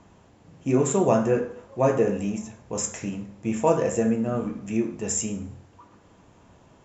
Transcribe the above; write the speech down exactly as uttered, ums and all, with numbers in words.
he also wondered why the lift was clean before the examiner viewed the scene